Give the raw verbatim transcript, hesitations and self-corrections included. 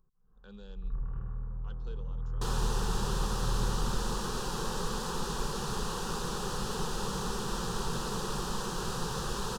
And then I played a lot of tracks.